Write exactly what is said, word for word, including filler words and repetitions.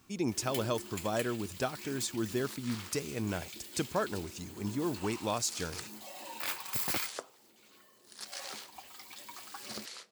Leading telehealth provider with doctors who are there for you day and night to partner with you in your weight loss journey.